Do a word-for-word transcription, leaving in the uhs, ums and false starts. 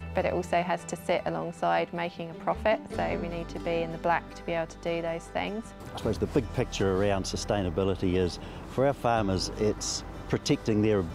but it also has to sit alongside making a profit, so we need to be in the black to be able to do those things. I suppose the big picture around sustainability is, for our farmers, it's protecting their